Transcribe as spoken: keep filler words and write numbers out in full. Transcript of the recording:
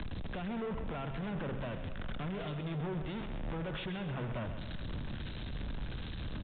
काही लोक प्रार्थना करतात आणि अग्निभोवती प्रदक्षिणा घालतात.